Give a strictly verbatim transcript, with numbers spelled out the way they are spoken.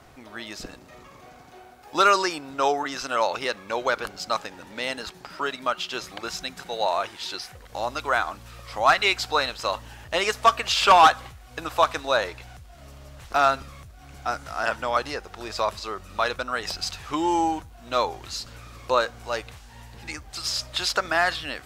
reason. Literally no reason at all. He had no weapons, nothing. The man is pretty much just listening to the law. He's just on the ground, trying to explain himself. And he gets fucking shot in the fucking leg. And I, I have no idea. The police officer might have been racist. Who knows? But, like, just, just imagine it